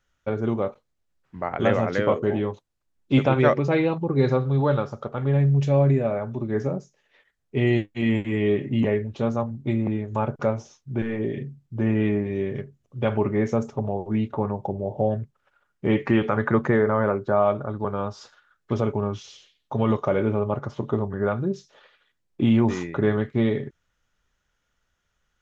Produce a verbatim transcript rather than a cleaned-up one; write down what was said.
a ese lugar, Vale, la vale. o- Salchipaperio. Se Y también escucha. pues hay hamburguesas muy buenas. Acá también hay mucha variedad de hamburguesas eh, eh, y hay muchas ham- eh, marcas de, de, de hamburguesas como Beacon o como Home, eh, que yo también creo que deben haber ya algunas, pues algunos como locales de esas marcas porque son muy grandes. Y uff, Sí. créeme que